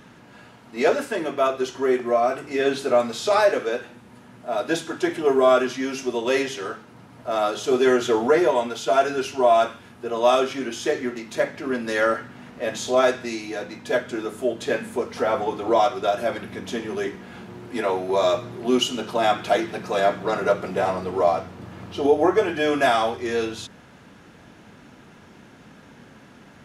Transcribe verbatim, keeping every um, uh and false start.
The other thing about this grade rod is that on the side of it, uh, this particular rod is used with a laser. Uh, so there's a rail on the side of this rod that allows you to set your detector in there and slide the uh, detector the full ten foot travel of the rod without having to continually, you know, uh, loosen the clamp, tighten the clamp, run it up and down on the rod. So what we're going to do now is